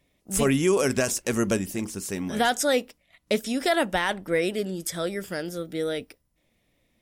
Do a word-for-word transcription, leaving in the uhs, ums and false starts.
For Be- you, or that's everybody thinks the same way? That's like, if you get a bad grade and you tell your friends, they'll be like,